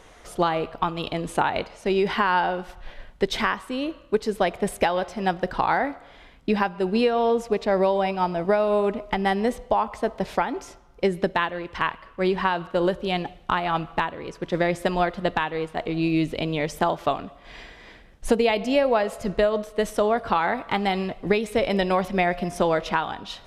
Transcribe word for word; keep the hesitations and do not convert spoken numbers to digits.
like on the inside. So you have the chassis, which is like the skeleton of the car. You have the wheels, which are rolling on the road. And then this box at the front is the battery pack, where you have the lithium-ion batteries, which are very similar to the batteries that you use in your cell phone. So the idea was to build this solar car and then race it in the North American Solar Challenge.